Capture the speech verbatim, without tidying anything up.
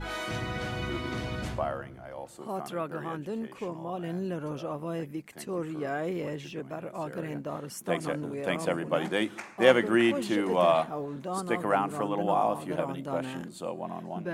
هاتراگەهاندن کۆماڵن لە ڕۆژئاوای ڤیکتۆریای ji ber ئاگرهێندارستانە نوێرا Thanks everybody. They they have agreed to uh, stick around for a little while if you have any questions one on one.